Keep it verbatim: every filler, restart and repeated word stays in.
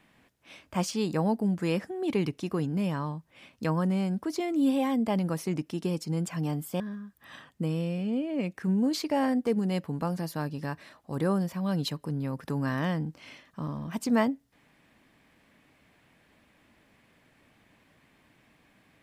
다시 영어 공부에 흥미를 느끼고 있네요. 영어는 꾸준히 해야 한다는 것을 느끼게 해주는 정연쌤. 네, 근무 시간 때문에 본방사수하기가 어려운 상황이셨군요, 그동안. 어, 하지만